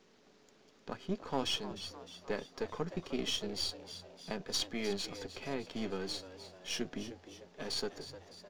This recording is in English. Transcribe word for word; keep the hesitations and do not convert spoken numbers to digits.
But he cautions that the qualifications and experience of the caregivers should be as certain.